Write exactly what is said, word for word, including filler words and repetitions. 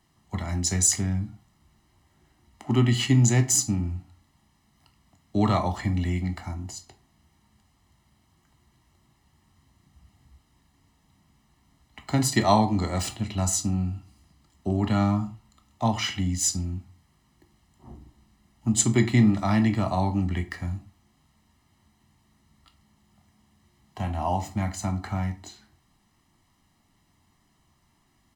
oder ein Sessel, wo du dich hinsetzen oder auch hinlegen kannst. Du kannst die Augen geöffnet lassen oder auch schließen und zu Beginn einige Augenblicke deine Aufmerksamkeit